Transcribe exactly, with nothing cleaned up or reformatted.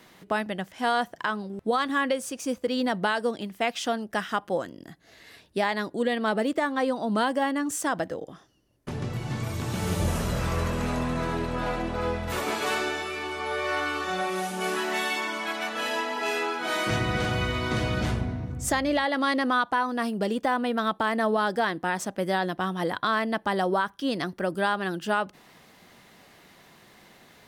Department of Health ang one hundred sixty-three na bagong infection kahapon. Yan ang ulo ng mga balita ngayong umaga ng Sabado. Sa nilalaman ng mga pangunahing balita, may mga panawagan para sa federal na pamahalaan na palawakin ang programa ng job